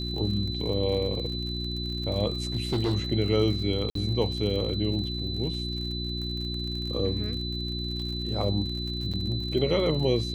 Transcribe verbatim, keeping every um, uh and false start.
Und äh, ja, es gibt da, glaube ich, generell sehr, sie sind auch sehr ernährungsbewusst. Ähm, mhm. Ja, generell einfach mal das